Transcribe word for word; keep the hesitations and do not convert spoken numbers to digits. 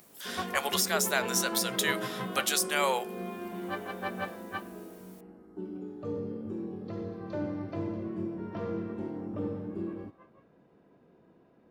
And we'll discuss that in this episode too, but just know...